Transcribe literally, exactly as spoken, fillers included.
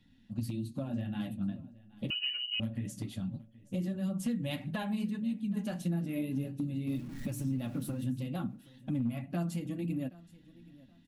কিছু ইউজ করা যায় না আইফোনে, একটা রেস্ট্রিকশন। এই জন্য হচ্ছে ম্যাকটা আমি এই জন্য কিনতে চাচ্ছি না, যে যে তুমি যে ল্যাপটপ সাজেশন চাইলাম, আমি ম্যাকটা হচ্ছে এই জন্য কিনতে